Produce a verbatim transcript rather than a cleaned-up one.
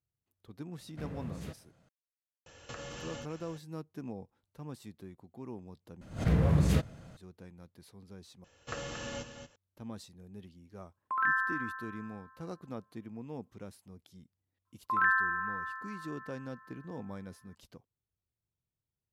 とても不思議なもんなんです。人は体を失っても魂という心を持った状態になって存在します。魂のエネルギーが生きている人よりも高くなっているものをプラスの気、生きている人よりも低い状態になっているのをマイナスの気と